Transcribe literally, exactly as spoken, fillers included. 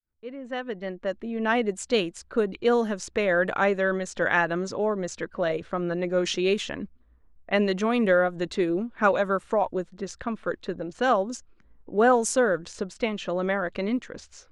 It is evident that the United States could ill have spared either Mister Adams or Mister Clay from the negotiation, and the joinder of the two, however fraught with discomfort to themselves, well served substantial American interests.